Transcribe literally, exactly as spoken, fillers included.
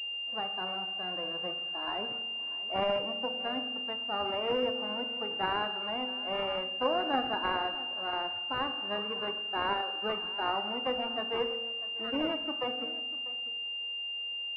vai estar lançando aí os editais. É importante que o pessoal leia com muito cuidado, né? É, todas as, as partes ali do edital, do edital, muita gente às vezes lia superficialmente.